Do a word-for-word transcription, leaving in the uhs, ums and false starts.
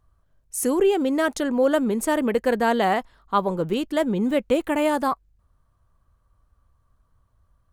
சூரிய மின்னாற்றல் மூலம் மின்சாரம் எடுக்கறதால அவங்க வீட்ல மின்வெட்டே கிடையாதாம்.